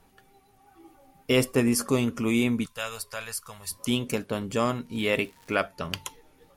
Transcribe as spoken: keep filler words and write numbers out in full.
Este disco incluía invitados tales como Sting, Elton John y Eric Clapton.